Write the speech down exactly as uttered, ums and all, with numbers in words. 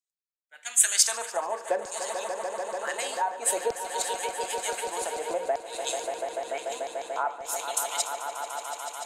प्रथम सेमेस्टर में प्रमोट कर भले ही आपकी सेकंड सेमेस्टर में दो सब्जेक्ट में आप